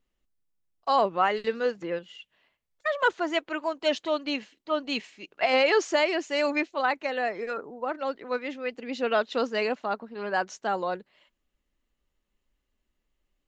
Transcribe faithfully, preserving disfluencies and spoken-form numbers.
Oh, valha-me Deus. Estás-me a fazer perguntas tão, dif tão difíceis. É, eu sei, eu sei, eu ouvi falar que era. eu- o Arnold, uma vez uma entrevista ao Arnold Schwarzenegger a falar com a realidade de Stallone.